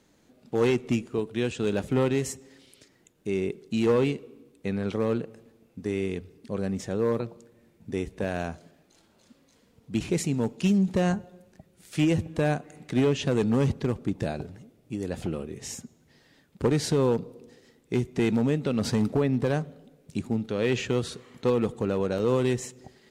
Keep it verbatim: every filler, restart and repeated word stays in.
poético, criollo de las flores, eh, y hoy en el rol de organizador de esta vigésimo quinta fiesta criolla de nuestro hospital y de las flores. Por eso este momento nos encuentra, y junto a ellos todos los colaboradores